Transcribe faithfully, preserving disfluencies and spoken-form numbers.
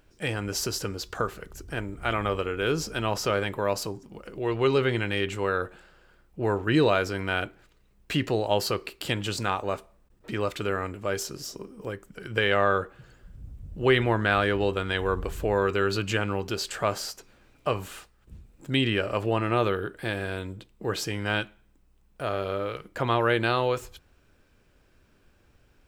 and the system is perfect. And I don't know that it is. And also, I think we're also, we're, we're living in an age where we're realizing that people also can just not left be left to their own devices. Like, they are way more malleable than they were before. There's a general distrust of the media, of one another. And we're seeing that uh, come out right now with